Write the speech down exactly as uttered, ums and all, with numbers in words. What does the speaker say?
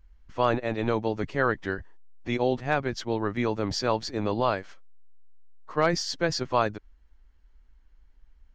refine and ennoble the character, the old habits will reveal themselves in the life. Christ specified the